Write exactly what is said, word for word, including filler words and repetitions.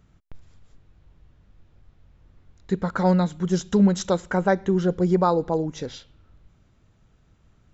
ты пока у нас будешь думать что сказать ты уже по ебалу получишь